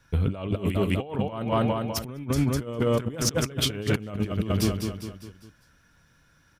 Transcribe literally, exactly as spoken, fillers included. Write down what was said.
la Ludovic Orban, spunând că trebuia să plece